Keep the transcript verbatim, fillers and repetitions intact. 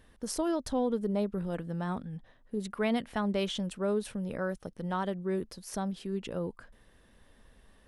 The soil told of the neighborhood of the mountain, whose granite foundations rose from the earth like the knotted roots of some huge oak.